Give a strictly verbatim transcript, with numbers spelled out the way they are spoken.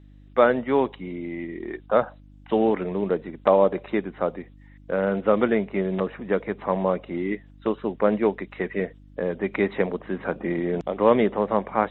banjo ki ta zo ringlung da ji tawa de ke de sa de zambeling ki no shuja ke changma ki so so banjo ki ke phe de ke chen bu zi sa de andromi to sang pa